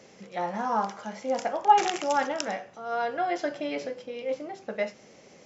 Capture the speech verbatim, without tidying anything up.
ya lah of course he was like oh why don't you want then I'm like uh no it's okay it's okay as in that's the best